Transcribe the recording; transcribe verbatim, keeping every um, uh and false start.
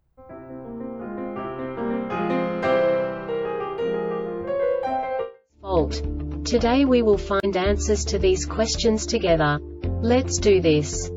Fault. Today we will find answers to these questions together. Let's do this.